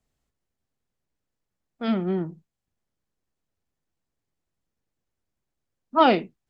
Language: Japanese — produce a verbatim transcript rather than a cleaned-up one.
うんうん。はい。